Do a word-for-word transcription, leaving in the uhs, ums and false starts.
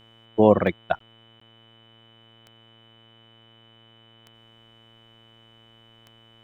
correcta.